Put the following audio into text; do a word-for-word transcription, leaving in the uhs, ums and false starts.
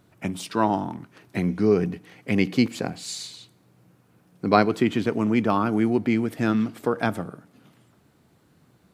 and strong and good, and He keeps us. The Bible teaches that when we die, we will be with Him forever.